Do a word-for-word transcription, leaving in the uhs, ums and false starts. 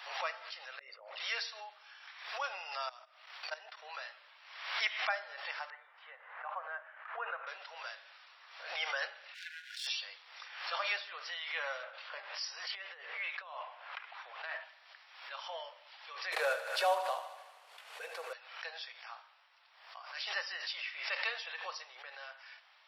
关键的内容。耶稣问了门徒们一般人对他的意见，然后呢问了门徒们你们是谁，然后耶稣有这一个很直接的预告苦难，然后有这个教导门徒们跟随他啊。那现在是继续在跟随的过程里面呢，